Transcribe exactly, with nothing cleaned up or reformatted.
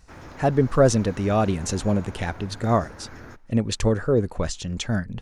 had been present at the audience as one of the captive's guards, and it was toward her the question turned.